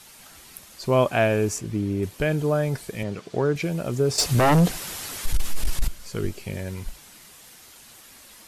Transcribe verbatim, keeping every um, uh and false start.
as well as the bend length and origin of this bend. So we can